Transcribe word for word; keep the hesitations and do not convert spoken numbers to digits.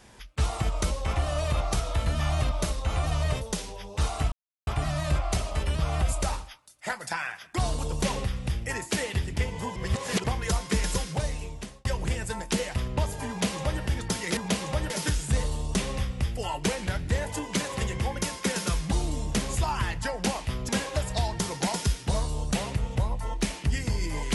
Stop. Hammer time. Go with the flow. It is said if you can't groove me, you say the only on dance away. Your hands in the air. Bust a few moves. Run your fingers through your hip moves. Run your this is it. For a winner, dance to this and you're gonna get in the move. Slide your rump.